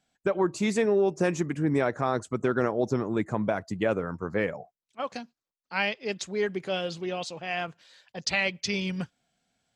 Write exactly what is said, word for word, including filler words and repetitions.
that we're teasing a little tension between the Iconics, but they're going to ultimately come back together and prevail. Okay. I, it's weird because we also have a tag team